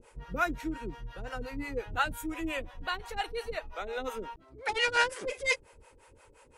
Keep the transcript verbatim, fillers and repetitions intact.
Ben Kürdüm. Ben Aleviyim. Ben Suriyim. Ben Çerkezim. Ben Lazım. Benim ben Spicik.